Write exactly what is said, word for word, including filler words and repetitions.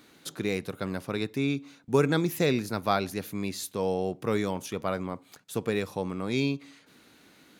creator καμιά φορά, γιατί μπορεί να μην θέλεις να βάλεις διαφημίσεις στο προϊόν σου, για παράδειγμα, στο περιεχόμενο, ή